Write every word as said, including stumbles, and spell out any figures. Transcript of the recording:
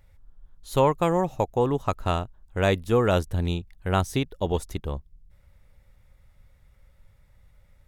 চৰকাৰৰ সকলো শাখা ৰাজ্যৰ ৰাজধানী ৰাঁচীত অৱস্থিত।